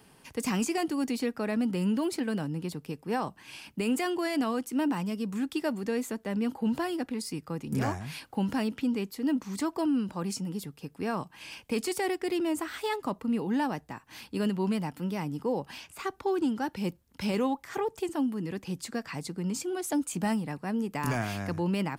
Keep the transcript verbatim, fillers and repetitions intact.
또 장시간 두고 드실 거라면 냉동실로 넣는 게 좋겠고요. 냉장고에 넣었지만 만약에 물기가 묻어 있었다면 곰팡이가 필 수 있거든요. 네. 곰팡이 핀 대추는 무조건 버리시는 게 좋겠고요. 대추차를 끓이면서 하얀 거품이 올라왔다. 이거는 몸에 나쁜 게 아니고 사포닌과 배 베로카로틴 성분으로 대추가 가지고 있는 식물성 지방이라고 합니다. 네. 그러니까 몸에 나쁜